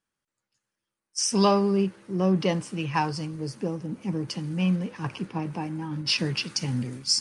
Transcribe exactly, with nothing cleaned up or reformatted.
Slowly, low-density housing was built in Everton, mainly occupied by non-church attenders.